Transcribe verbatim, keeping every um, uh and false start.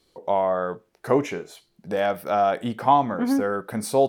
are coaches. They have uh, e-commerce. Mm-hmm. They're consultants.